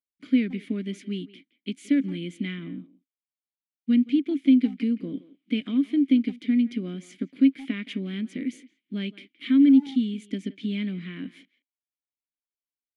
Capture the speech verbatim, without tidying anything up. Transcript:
clear before this week. It certainly is now. When people think of Google, they often think of turning to us for quick factual answers, like, how many keys does a piano have?